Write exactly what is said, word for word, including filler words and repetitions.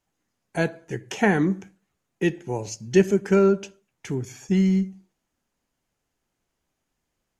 At the camp it was difficult to see